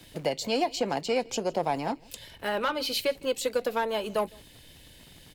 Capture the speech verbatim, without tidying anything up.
Serdecznie. Jak się macie? Jak przygotowania? E, mamy się świetnie, przygotowania idą